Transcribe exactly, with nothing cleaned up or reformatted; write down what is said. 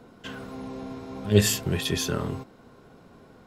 Eis möchte ich sagen.